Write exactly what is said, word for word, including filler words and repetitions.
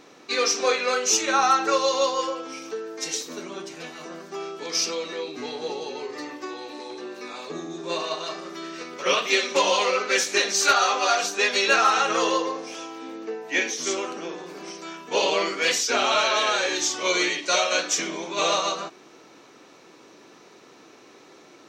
Dios moi lonxianos che estrolla o sono mol como unha uva. Pro ti envolves tensabas de mil anos e en sonos volves a escoitar a chuva.